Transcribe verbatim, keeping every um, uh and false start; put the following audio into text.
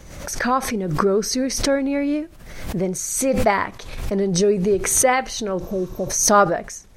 coffee in a grocery store near you? Then sit back and enjoy the exceptional taste of Starbucks.